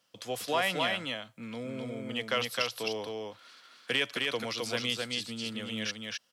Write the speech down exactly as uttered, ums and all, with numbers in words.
Вот в офлайне, в офлайне ну, ну, мне кажется, мне кажется что, что редко, редко кто может заметить изменения внешне.